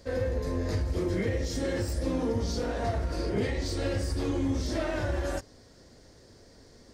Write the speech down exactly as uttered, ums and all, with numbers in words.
Тут вічне стуже, вічне стуже.